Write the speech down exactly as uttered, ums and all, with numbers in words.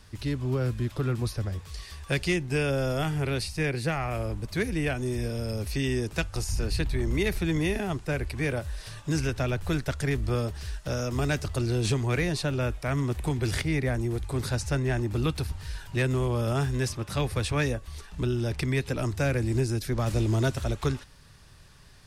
كيف بكل المستمعين. أكيد الشتاء رجع بالتوالي يعني في طقس شتوي مية في المية. أمطار كبيرة نزلت على كل تقريب مناطق الجمهورية. إن شاء الله تعم تكون بالخير يعني وتكون خاصة يعني باللطف، لأنه الناس متخوفة شوية من كمية الأمطار اللي نزلت في بعض المناطق على كل